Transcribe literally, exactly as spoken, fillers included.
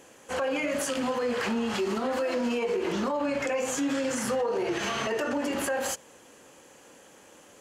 Появятся новые книги, новая мебель, новые красивые зоны. Это будет совсем